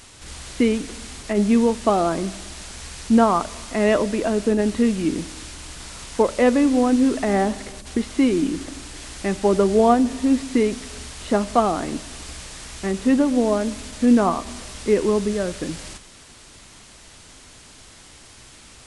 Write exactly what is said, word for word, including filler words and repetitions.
Seek, and you will find. Knock, and it will be opened unto you. For everyone who asks receives, and for the one who seeks shall find, and to the one who knocks it will be opened.